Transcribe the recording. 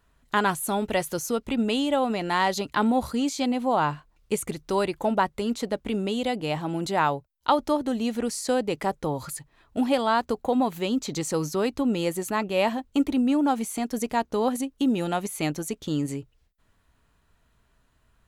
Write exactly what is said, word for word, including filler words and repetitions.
A nação presta sua primeira homenagem a Maurice Genevoix, escritor e combatente da Primeira Guerra Mundial, autor do livro Ceux de quatorze, um relato comovente de seus oito meses na guerra entre mil novecentos e quatorze e mil novecentos e quinze.